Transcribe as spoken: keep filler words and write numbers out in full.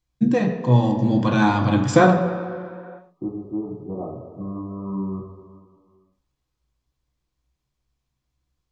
Como, como para, para empezar. Sí, sí, sí, mira, mm,